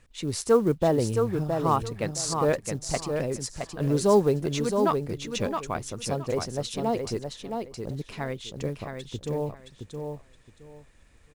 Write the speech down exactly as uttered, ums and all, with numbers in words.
She was still rebelling still in her rebelling heart against skirts and petticoats, and, and resolving that she would not go to church twice on Sundays unless she liked it. When the carriage drove up to the door,